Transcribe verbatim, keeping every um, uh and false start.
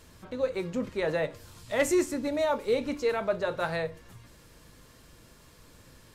Party को एकजुट किया जाए। ऐसी स्थिति में अब एक ही चेहरा बच जाता है।